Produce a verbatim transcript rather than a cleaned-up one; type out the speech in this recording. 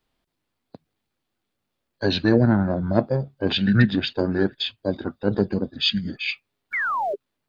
Es veuen en el mapa els límits establerts pel Tractat de Tordesillas.